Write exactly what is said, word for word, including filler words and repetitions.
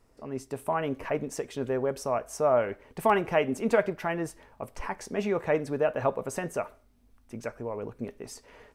on this defining cadence section of their website. So, defining cadence, interactive trainers of tax measure your cadence without the help of a sensor. That's exactly why we're looking at this.